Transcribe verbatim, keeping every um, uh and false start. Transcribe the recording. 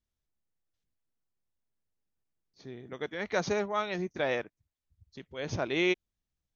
Sí, lo que tienes que hacer, Juan, es distraerte. Si puedes salir.